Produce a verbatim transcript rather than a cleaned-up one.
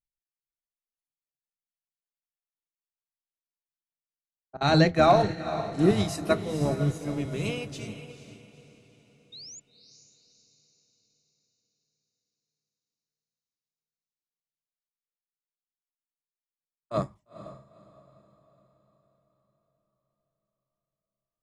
Ah, legal. E aí, você tá com algum filme em mente? Ah,